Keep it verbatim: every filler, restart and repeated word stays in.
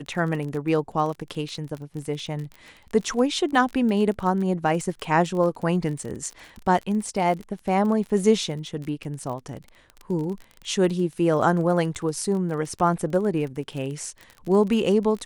determining the real qualifications of a physician, the choice should not be made upon the advice of casual acquaintances, but instead the family physician should be consulted, who, should he feel unwilling to assume the responsibility of the case, will be able to